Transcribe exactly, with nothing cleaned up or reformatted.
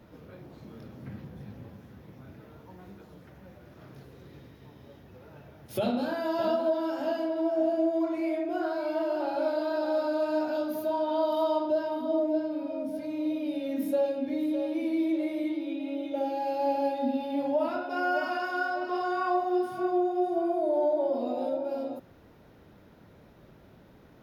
فما وهنوا لما أصابهم في سبيل الله وما ضعفوا